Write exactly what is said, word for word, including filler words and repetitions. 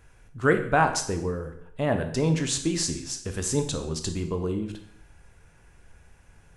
Great bats they were, and a dangerous species, if Jacinto was to be believed.